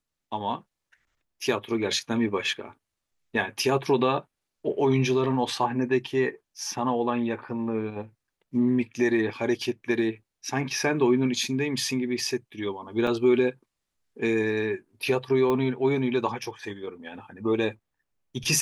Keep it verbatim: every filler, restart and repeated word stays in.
Ama tiyatro gerçekten bir başka. Yani tiyatroda o oyuncuların o sahnedeki sana olan yakınlığı, mimikleri, hareketleri sanki sen de oyunun içindeymişsin gibi hissettiriyor bana. Biraz böyle e, tiyatroyu o, o yönüyle daha çok seviyorum yani. Hani böyle iki